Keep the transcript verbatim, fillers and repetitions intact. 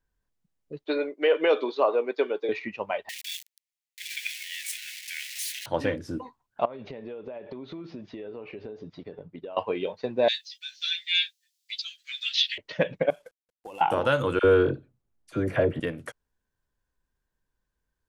就是没有没有读书好，就没就没有这个需求买台。好像也是。然后以前就在读书时期的时候，学生时期可能比较会用，现在基本上应该比较不用到现在。我啦。对啊，但我觉得就是开笔电。